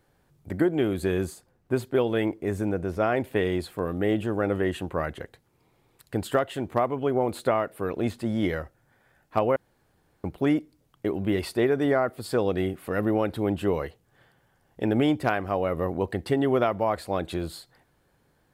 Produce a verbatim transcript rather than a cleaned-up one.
The good news is this building is in the design phase for a major renovation project. Construction probably won't start for at least a year. However, complete, it will be a state-of-the-art facility for everyone to enjoy. In the meantime, however, we'll continue with our box lunches